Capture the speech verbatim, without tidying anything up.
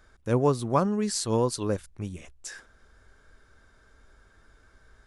There was one resource left me yet.